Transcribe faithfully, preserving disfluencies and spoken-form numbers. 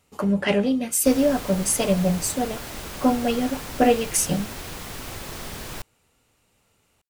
como Carolina se dio a conocer en Venezuela con mayor proyección.